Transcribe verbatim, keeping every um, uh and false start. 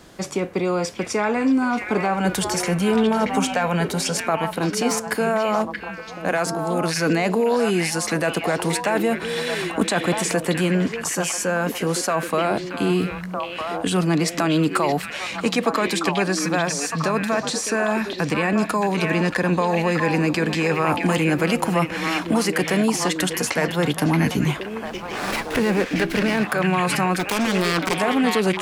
Тия април е специален. В предаването ще следим прощаването с папа Франциск, разговор за него и за следата, която оставя. Очаквайте след един с философа и журналист Тони Николов. Екипа, който ще бъде с вас до два часа: Адриан Николов, Добрина Карамболова, Ивелина Георгиева, Марина Великова. Музиката ни също ще следва ритъма на деня. Преди да преминем към основната тема на предаването, да